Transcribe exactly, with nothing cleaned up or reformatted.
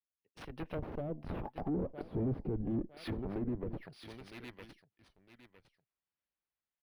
Ces deux façades sur cour sur l'escalier sur une élévation.